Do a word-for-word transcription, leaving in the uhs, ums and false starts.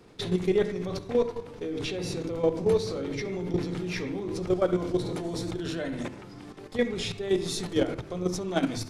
Некорректный подход в части этого вопроса, и в чем он был заключен. Ну, задавали вопрос такого содержания. Кем вы считаете себя по национальности?